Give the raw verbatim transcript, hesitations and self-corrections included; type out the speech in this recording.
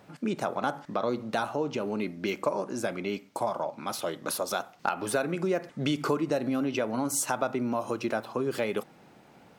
میتواند برای دهها جوان بیکار زمینه کار را مساعد بسازد. ابوذر میگوید بیکاری در میان جوانان سبب مهاجرت‌های غیر